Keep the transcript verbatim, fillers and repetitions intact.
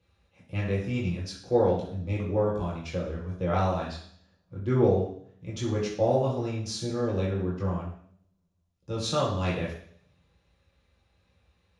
and Athenians quarrelled and made war upon each other with their allies, a duel into which all the Hellenes sooner or later were drawn, though some might have